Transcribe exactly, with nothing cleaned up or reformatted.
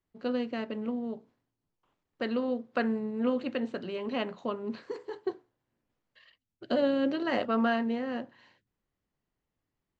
ก็เลยกลายเป็นลูก เป็นลูก เป็นลูกที่เป็นสัตว์เลี้ยงแทนคน เออ นั่นแหละ ประมาณเนี้ย